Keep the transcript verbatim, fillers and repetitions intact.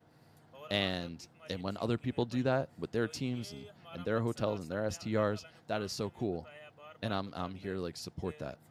And and when other people do that with their teams and, and their hotels and their S T Rs, that is so cool. And I'm I'm here to like support that.